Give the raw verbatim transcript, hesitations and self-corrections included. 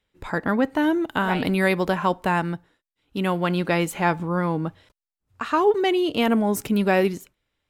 partner with them um, right. and you're able to help them, you know, when you guys have room. How many animals can you guys